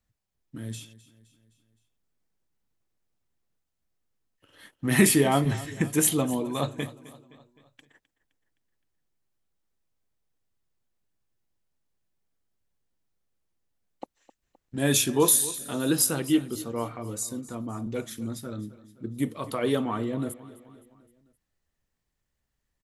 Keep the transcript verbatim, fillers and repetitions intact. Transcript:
ماشي. ماشي يا عم. تسلم والله. ماشي، بص انا لسه هجيب بصراحة، بس انت ما عندكش مثلا بتجيب قطعية معينة؟